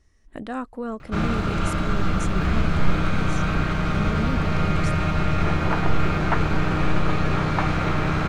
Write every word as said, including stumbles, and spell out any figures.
A dark well can only be discovered in some